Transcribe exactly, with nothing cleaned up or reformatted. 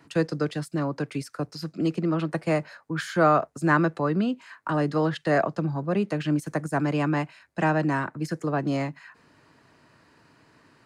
čo je to dočasné útočisko. To sú niekedy možno také už známe pojmy, ale je dôležité o tom hovoriť, takže my sa tak zameriame práve na vysvetľovanie